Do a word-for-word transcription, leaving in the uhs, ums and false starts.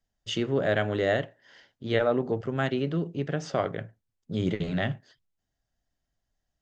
motivo era a mulher, e ela alugou para o marido e para a sogra irem, né?